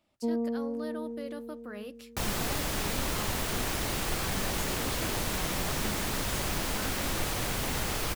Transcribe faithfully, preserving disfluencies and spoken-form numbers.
Took a little bit of a break.